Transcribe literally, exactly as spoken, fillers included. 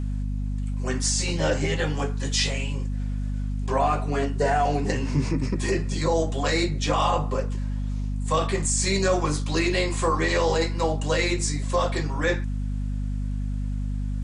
when Cena hit him with the chain, Brock went down and did the old blade job, but fucking Cena was bleeding for real. Ain't no blades. He fucking ripped